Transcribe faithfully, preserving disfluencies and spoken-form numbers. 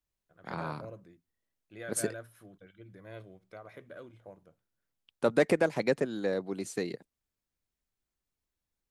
انا بحب أوي اه. الحوارات دي، اللي هي بس بقى لف وتشغيل دماغ وبتاع، بحب قوي الحوار ده. طب ده كده الحاجات البوليسية.